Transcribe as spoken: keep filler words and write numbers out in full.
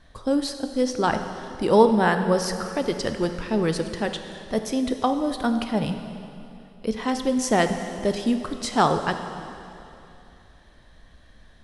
Close of his life, the old man was credited with powers of touch that seemed almost uncanny. It has been said that he could tell at